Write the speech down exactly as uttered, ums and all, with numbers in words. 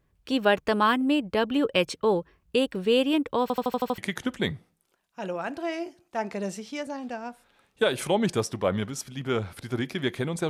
कि वर्तमान में डब्ल्यू एच ओ एक variant of Knüppling. Hallo André, danke, dass ich hier sein darf. Ja, ich freue mich, dass du bei mir bist, liebe Friederike. Wir kennen uns ja